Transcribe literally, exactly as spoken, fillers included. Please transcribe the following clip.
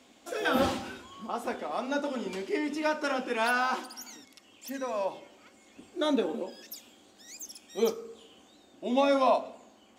まさかあんなとこに抜け道があったなんてな。けどなんで俺を？うん、お前は